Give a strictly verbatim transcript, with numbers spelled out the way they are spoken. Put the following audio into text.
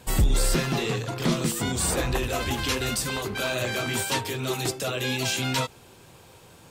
Full send it, gotta full send it. I be getting to my bag, I be fucking on this daddy and she know